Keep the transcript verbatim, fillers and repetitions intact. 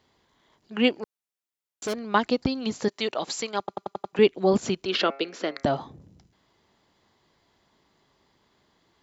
Great Western Marketing Institute of Singapore Great World City Shopping Centre.